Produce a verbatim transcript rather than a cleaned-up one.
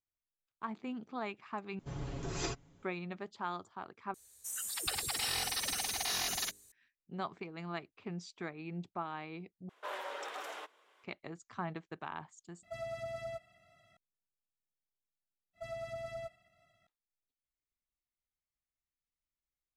I think, like, having brain of a child, how like, have not feeling, like, constrained by it is kind of the best. Is